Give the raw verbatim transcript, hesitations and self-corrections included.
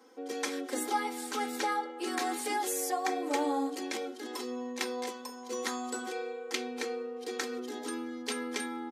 'Cause life without you would feel so wrong.